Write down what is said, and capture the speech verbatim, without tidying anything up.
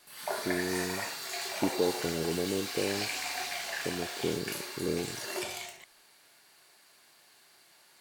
y tipo que en algún momento como que le,